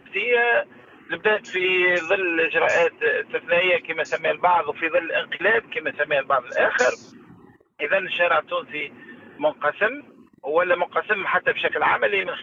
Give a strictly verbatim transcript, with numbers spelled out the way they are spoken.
هي بدات في ظل اجراءات استثنائيه كما سمى البعض وفي ظل انقلاب كما سمى البعض الاخر. اذا الشارع التونسي منقسم ولا منقسم حتى بشكل عملي من